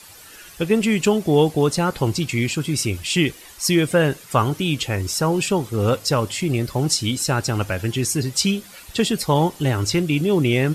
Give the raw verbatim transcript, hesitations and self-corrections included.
而根据中国国家统计局数据显示，四月份房地产销售额较去年同期下降了 百分之四十七， 这是从两千零六年